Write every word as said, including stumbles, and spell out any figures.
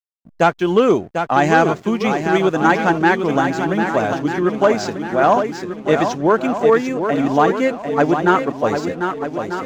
Doctor Liu, Doctor I have Liu, a Fuji I three with a Nikon macro lens and ring flash. Would you replace it? Well, if it's working for you and you like it, I would not replace it.